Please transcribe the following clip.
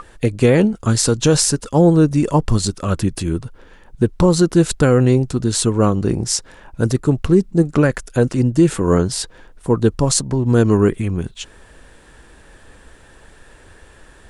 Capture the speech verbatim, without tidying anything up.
Again, I suggested only the opposite attitude, the positive turning to the surroundings and the complete neglect and indifference for the possible memory image.